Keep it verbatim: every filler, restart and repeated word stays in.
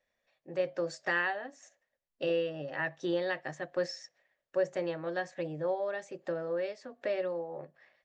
de tostadas. Eh, aquí en la casa pues, pues teníamos las freidoras y todo eso, pero